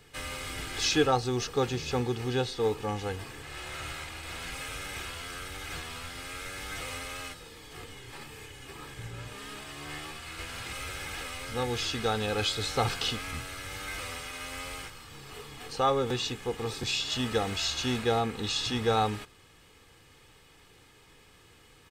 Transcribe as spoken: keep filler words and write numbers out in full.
Trzy razy uszkodzić w ciągu dwudziestu okrążeń. Znowu ściganie reszty stawki. Cały wyścig po prostu ścigam, ścigam i ścigam.